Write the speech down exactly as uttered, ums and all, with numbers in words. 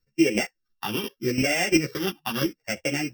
ശക്തിയല്ല. അത് എല്ലാ ദിവസവും അവൻ ശക്തനായി